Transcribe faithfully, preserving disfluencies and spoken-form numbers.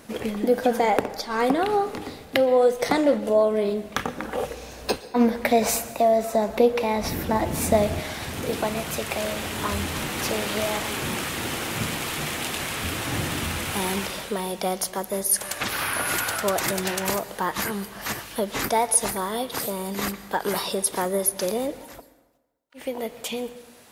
Because at China, it was kind of boring. Um, because there was a big ass flood, so we wanted to go um, to here. And my dad's brothers fought in the war, but um, my dad survived, and but my, his brothers didn't. Even the tent